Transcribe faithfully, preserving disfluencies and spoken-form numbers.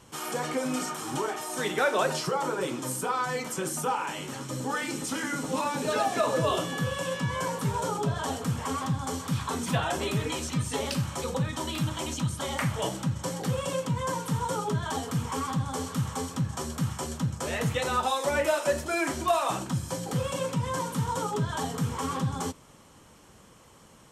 Seconds rest. Three to go, guys. Traveling side to side. Three, two, one, go. Let's go, come on. Let's get our heart rate up. Let's move. Come on.